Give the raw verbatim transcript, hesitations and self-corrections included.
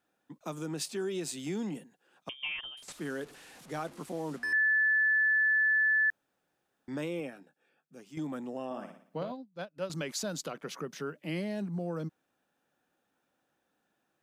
of the mysterious union of spirit, God performed man, the human line. Well, that does make sense, Doctor Scripture, and more